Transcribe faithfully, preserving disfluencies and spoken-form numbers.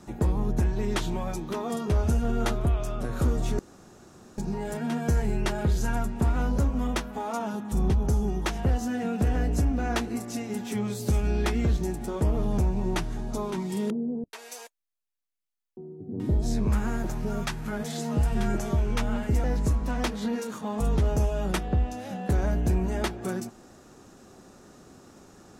Удалишь мой голос, так хочу дня, и наш запал давно потух. Я знаю, для тебя эти чувства лишь не то. Oh, yeah. Зима давно прошла, но в сердце так же холод, как ты не под...